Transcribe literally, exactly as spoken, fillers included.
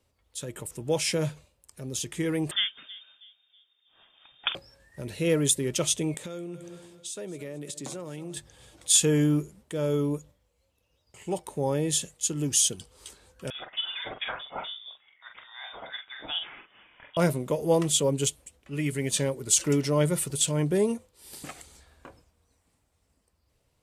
take off the washer and the securing. And here is the adjusting cone. Same again, it's designed to go clockwise to loosen. Now, I haven't got one, so I'm just levering it out with a screwdriver for the time being.